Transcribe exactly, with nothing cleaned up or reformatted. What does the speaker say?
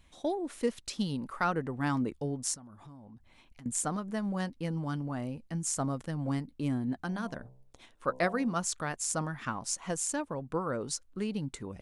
whole fifteen crowded around the old summer home, and some of them went in one way and some of them went in another. For every muskrat summer house has several burrows leading to it.